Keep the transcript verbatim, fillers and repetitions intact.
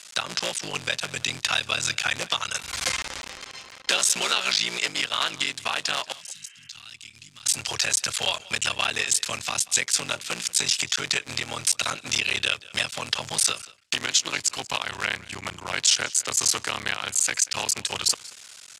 Dammtor fuhren wetterbedingt teilweise keine Bahnen. Das Mullah-Regime im Iran geht weiter äußerst brutal gegen die Massenproteste vor. Mittlerweile ist von fast sechshundertfünfzig getöteten Demonstranten die Rede, mehr von Tom Husse. Die Menschenrechtsgruppe Iran Human Rights schätzt, dass es sogar mehr als sechstausend Todesopfer